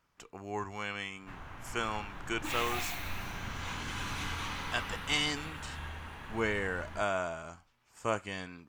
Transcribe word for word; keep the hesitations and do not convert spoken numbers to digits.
award-winning film Goodfellas. At the end, where uh, fucking